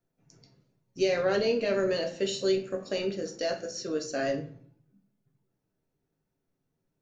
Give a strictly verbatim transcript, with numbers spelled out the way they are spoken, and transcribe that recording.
The Iranian government officially proclaimed his death a suicide.